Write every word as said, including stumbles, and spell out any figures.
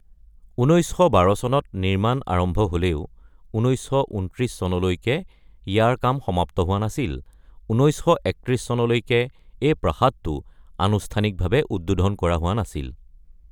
ঊনৈশ শ বাৰ চনত নিৰ্মাণ আৰম্ভ হ'লেও ঊনৈশ শ ঊনত্ৰিশ চনলৈকে ইয়াৰ কাম সমাপ্ত হোৱা নাছিল; ঊনৈশ শ একত্ৰিশ চনলৈকে এই প্ৰাসাদটো আনুষ্ঠানিকভাৱে উদ্বোধন কৰা হোৱা নাছিল।